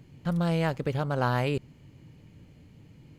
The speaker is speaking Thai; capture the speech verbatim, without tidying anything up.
ทำไมอ่ะแกไปทำอะไร